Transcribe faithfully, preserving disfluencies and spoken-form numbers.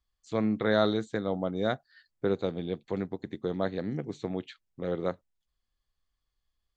son reales en la humanidad, pero también le pone un poquitico de magia. A mí me gustó mucho, la verdad.